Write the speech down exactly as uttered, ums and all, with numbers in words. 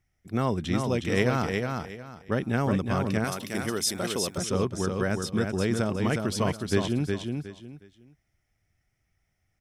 Technologies like A I. Like A I. Right now right on the now podcast, on the podcast, you can hear a special episode where Brad Smith lays out Microsoft's vision. vision.